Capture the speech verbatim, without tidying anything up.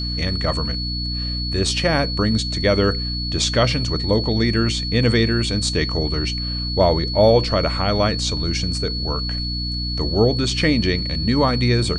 and government. This chat brings together discussions with local leaders, innovators, and stakeholders while we all try to highlight solutions that work. The world is changing and new ideas are